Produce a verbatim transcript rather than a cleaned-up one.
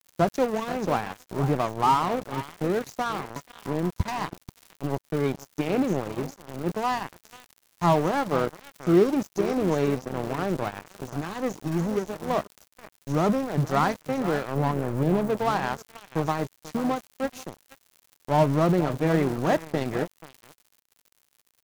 Such a wine glass will give a loud and clear sound when tapped and will create standing waves in the glass. However, creating standing waves in a wine glass is not as easy as it looks. Rubbing a dry finger along the rim of the glass provides too much friction, while rubbing a very wet finger